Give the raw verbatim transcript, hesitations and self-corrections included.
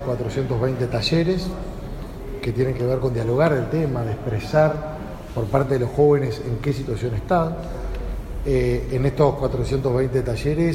cuatrocientos veinte talleres que tienen que ver con dialogar el tema, de expresar por parte de los jóvenes en qué situación están. Eh, en estos cuatrocientos veinte talleres